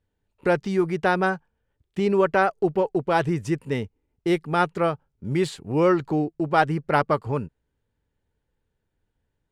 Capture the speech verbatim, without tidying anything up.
प्रतियोगितामा तिनवटा उप उपाधि जित्ने एक मात्र मिस वर्ल्डको उपाधि प्रापक हुन्।